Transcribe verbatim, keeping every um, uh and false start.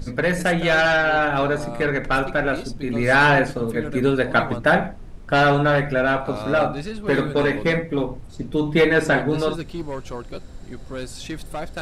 La empresa ya ahora sí que reparta las utilidades o retiros de capital, cada una declarada por su lado. Pero por ejemplo, si tú tienes algunos